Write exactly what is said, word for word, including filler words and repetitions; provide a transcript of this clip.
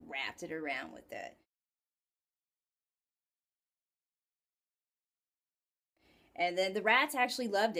wrapped it around with it. And then the rats actually loved it.